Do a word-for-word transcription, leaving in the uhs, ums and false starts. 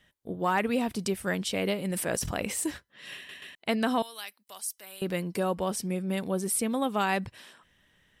why do we have to differentiate it in the first place? And the whole like boss babe and girl boss movement was a similar vibe.